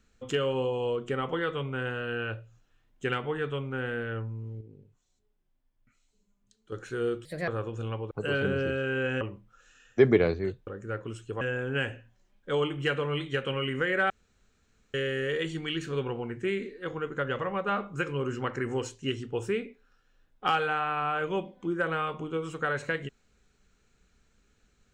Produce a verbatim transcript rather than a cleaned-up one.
Και, ο, και να πω για τον... Ε, και να πω για τον... Ε, το ξέρω, το ξέρω, θέλω να πω... Ε, δεν πειράζει. Ε, ναι. Ε, για, τον, για τον Ολιβέιρα ε, έχει μιλήσει με τον προπονητή, έχουν πει κάποια πράγματα, δεν γνωρίζουμε ακριβώς τι έχει υποθεί, αλλά εγώ που είδα, που είδα στο Καραϊσκάκι